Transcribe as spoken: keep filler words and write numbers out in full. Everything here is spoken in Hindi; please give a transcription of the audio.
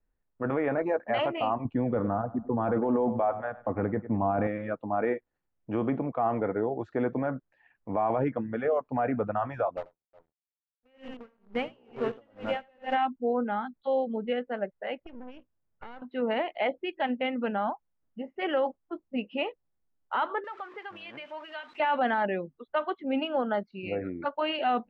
बट वही है ना कि यार नहीं ऐसा नहीं। काम क्यों करना कि तुम्हारे को लोग बाद में पकड़ के मारे, या तुम्हारे जो भी तुम काम कर रहे हो उसके लिए तुम्हें वाहवाही कम मिले और तुम्हारी बदनामी ज्यादा हो। बिल्कुल नहीं, वही सोशल समझना मीडिया है। पे अगर आप हो ना, तो मुझे ऐसा लगता है कि भाई आप जो है ऐसी कंटेंट बनाओ जिससे लोग कुछ सीखें। आप मतलब कम से कम ये हम्म। देखो कि आप क्या बना रहे हो, उसका कुछ मीनिंग होना चाहिए, वही। उसका कोई